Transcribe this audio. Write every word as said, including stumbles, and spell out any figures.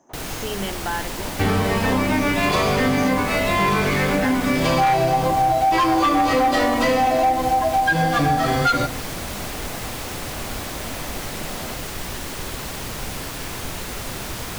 Sin embargo,